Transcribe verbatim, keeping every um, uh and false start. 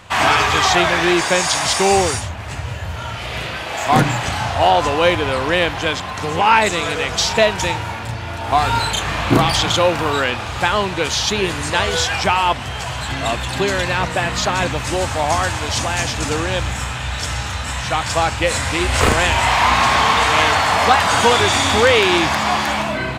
Just seen the defense and scores. Harden all the way to the rim, just gliding and extending. Harden crosses over and found a seam. Nice job of clearing out that side of the floor for Harden to slash to the rim. Shot clock getting deep. Durant. And flat-footed three.